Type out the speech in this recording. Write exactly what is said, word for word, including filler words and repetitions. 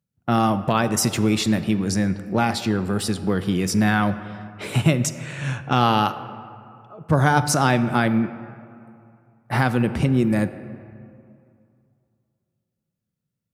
uh, by the situation that he was in last year versus where he is now. And uh, perhaps I'm, I'm have an opinion that